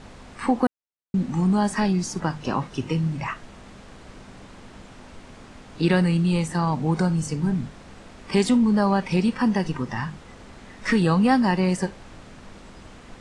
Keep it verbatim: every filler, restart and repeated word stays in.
폭언은 문화사일 수밖에 없기 때문이다. 이런 의미에서 모더니즘은 대중문화와 대립한다기보다 그 영향 아래에서